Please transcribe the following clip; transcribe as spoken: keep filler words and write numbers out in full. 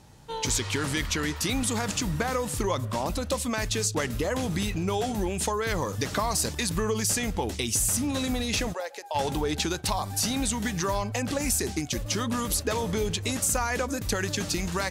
To secure victory, teams will have to battle through a gauntlet of matches where there will be no room for error. The concept is brutally simple, a single elimination bracket all the way to the top. Teams will be drawn and placed into two groups that will build each side of the thirty-two team bracket.